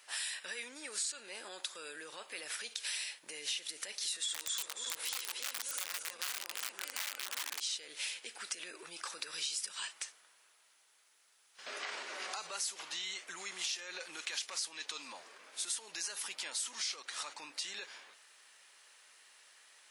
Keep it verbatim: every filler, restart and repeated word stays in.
réunis au sommet entre l'Europe et l'Afrique, des chefs d'État qui se sont confiés Michel. Écoutez-le au micro de Régis de Ratte. Abasourdi, Louis Michel ne cache pas son étonnement. Ce sont des Africains sous le choc, raconte-t-il,